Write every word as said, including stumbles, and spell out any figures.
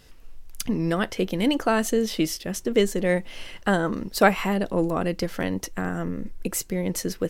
not taking any classes. She's just a visitor. Um, so I had a lot of different um, experiences with